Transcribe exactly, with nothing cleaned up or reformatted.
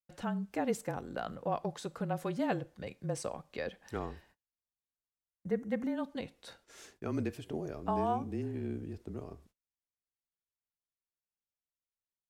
tankar i skallen och också kunna få hjälp med, med saker. Ja. Det, det blir något nytt. Ja, men det förstår jag. Ja. Det, det är ju jättebra.